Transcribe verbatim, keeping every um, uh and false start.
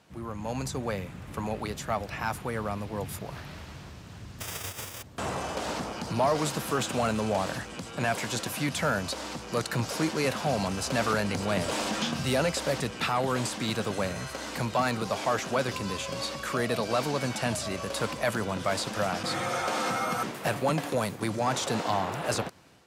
We were moments away from what we had traveled halfway around the world for. Mar was the first one in the water, and after just a few turns, looked completely at home on this never-ending wave. The unexpected power and speed of the wave, combined with the harsh weather conditions, created a level of intensity that took everyone by surprise. At one point, we watched in awe as a